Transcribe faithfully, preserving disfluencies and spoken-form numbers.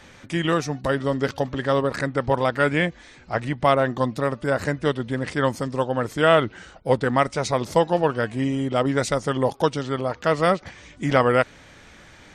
Tranquilo, es un país donde es complicado ver gente por la calle. Aquí para encontrarte a gente o te tienes que ir a un centro comercial o te marchas al zoco, porque aquí la vida se hace en los coches y en las casas, y la verdad